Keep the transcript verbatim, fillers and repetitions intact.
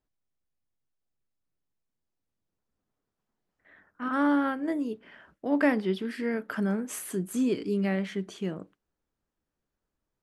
啊，那你我感觉就是可能死寂应该是挺